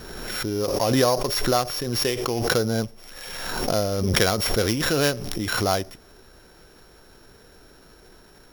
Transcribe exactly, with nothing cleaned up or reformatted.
für alle Arbeitsplätze im Sektor können ähm, genau zu bereichern. Ich leite